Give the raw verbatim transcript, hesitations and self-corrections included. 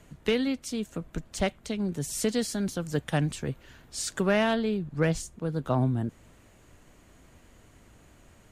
ability for protecting the citizens of the country squarely rests with the government.